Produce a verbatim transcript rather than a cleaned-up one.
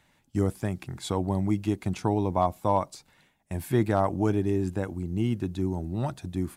your thinking. So when we get control of our thoughts and figure out what it is that we need to do and want to do